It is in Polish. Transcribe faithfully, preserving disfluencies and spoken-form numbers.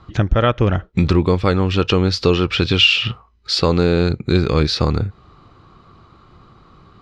temperaturę. Drugą fajną rzeczą jest to, że przecież Sony, oj Sony,